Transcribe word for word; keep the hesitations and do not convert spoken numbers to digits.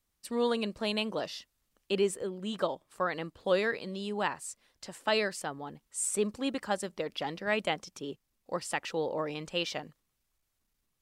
It's ruling in plain English. It is illegal for an employer in the U S to fire someone simply because of their gender identity or sexual orientation.